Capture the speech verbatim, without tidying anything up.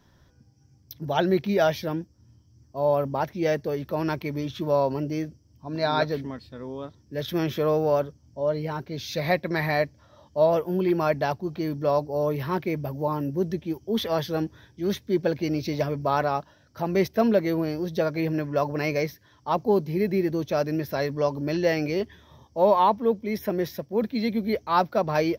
वाल्मीकि आश्रम और बात की जाए तो इकोना के विश्व मंदिर, हमने आज लक्ष्मण सरोवर लक्ष्मण सरोवर और यहाँ के शहट महट और उंगली मार डाकू के ब्लॉक और यहाँ के भगवान बुद्ध की उस आश्रम जो उस पीपल के नीचे जहाँ पे बारह खंबे स्तंभ लगे हुए हैं उस जगह की हमने ब्लॉग बनाई। गाइस आपको धीरे धीरे दो चार दिन में सारे ब्लॉग मिल जाएंगे और आप लोग प्लीज़ हमें सपोर्ट कीजिए क्योंकि आपका भाई